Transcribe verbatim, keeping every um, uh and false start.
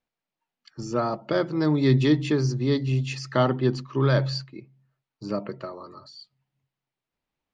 "Zapewne jedziecie zwiedzić skarbiec królewski?" zapytała nas.